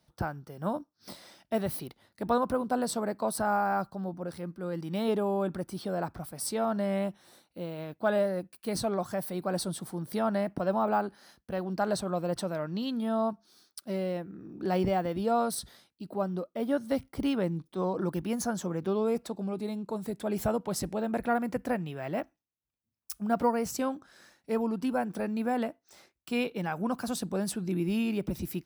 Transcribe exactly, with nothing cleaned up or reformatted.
obstante, ¿no? Es decir, que podemos preguntarle sobre cosas como, por ejemplo, el dinero, el prestigio de las profesiones, eh, cuáles, qué son los jefes y cuáles son sus funciones. Podemos hablar, preguntarle sobre los derechos de los niños, eh, la idea de Dios. Y cuando ellos describen todo lo que piensan sobre todo esto, cómo lo tienen conceptualizado, pues se pueden ver claramente tres niveles. Una progresión evolutiva en tres niveles que en algunos casos se pueden subdividir y especificar